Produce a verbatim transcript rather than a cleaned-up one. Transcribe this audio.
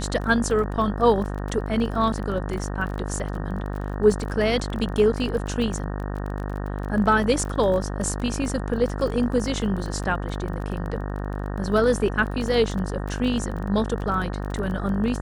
to answer upon oath to any article of this Act of Settlement was declared to be guilty of treason, and by this clause a species of political inquisition was established in the kingdom, as well as the accusations of treason multiplied to an unreasonable